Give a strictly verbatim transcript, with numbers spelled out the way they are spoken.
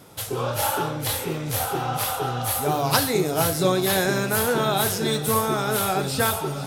يا علي غزوينا أسلي تعشق